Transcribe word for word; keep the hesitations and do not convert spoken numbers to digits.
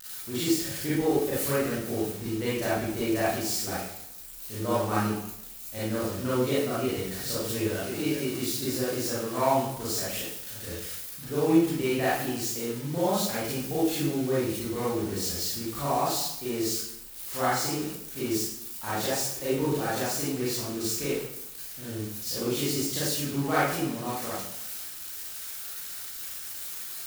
which is people afraid that oh, big data, big data is like the no money, and no, no yet, not yet. So it, it is it's a, it's a wrong perception. Okay. Going to data is a most, I think, optimal way to grow the business because is pricing is adjust able to adjusting based on your scale. Mm. So which is it's just you do right thing or not right.